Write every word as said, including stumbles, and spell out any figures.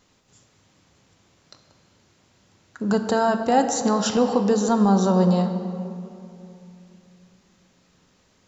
гта пять снял шлюху без замазывания